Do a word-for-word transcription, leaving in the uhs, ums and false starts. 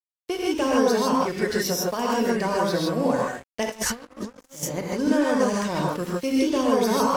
fifty dollars off your purchase of five hundred dollars or more. That's Blue Nile dot com for fifty dollars off.